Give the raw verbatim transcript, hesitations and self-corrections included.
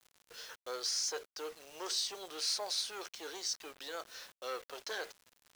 euh, cette motion de censure qui risque bien euh, peut-être